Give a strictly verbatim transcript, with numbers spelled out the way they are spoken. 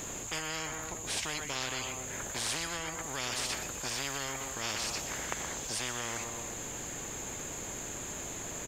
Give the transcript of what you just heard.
straight body, zero rust, zero rust, zero